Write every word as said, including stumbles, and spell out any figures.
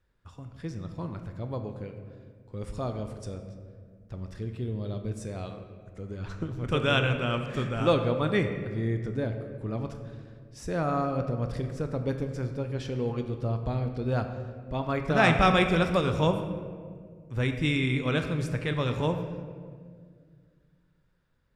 נכון, אחי, זה נכון, אתה קם בבוקר, כואב לך אגב קצת, אתה מתחיל כאילו לאבד שיער, אתה יודע. תודה, נדב, תודה. לא, גם אני, כי אתה יודע, כולם מתחיל, שיער, אתה מתחיל קצת, הבטן קצת יותר קשה להוריד אותה, פעם, אתה יודע, פעם היית... אתה יודע, אם פעם הייתי הולך ברחוב, והייתי הולך ומסתכל ברחוב,